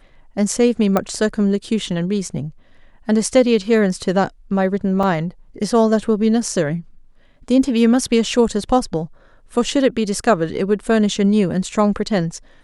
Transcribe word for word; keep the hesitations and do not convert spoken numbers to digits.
and save me much circumlocution and reasoning, and a steady adherence to that my written mind is all that will be necessary. The interview must be as short as possible, for should it be discovered it would furnish a new and strong pretence